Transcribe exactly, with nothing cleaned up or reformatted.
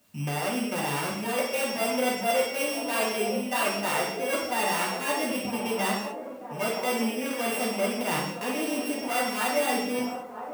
ಮಾವಿನ ಮೊಳಕೆ ಬಂದ್ರೆ ಬರುತ್ತೆ, ಇಲ್ಲ ಇಲ್ಲ ಅಂತ ತಿರಸ್ಕಾರ ಹಾಗೆ ಬಿಟ್ಬಿಟ್ಟಿದ್ದ. ಮತ್ತೆ ಮೂರು ವರ್ಷದ ನಂತರ ಅನಿರೀಕ್ಷಿತವಾಗಿ ಹಾಗೆ ಆಯ್ತು.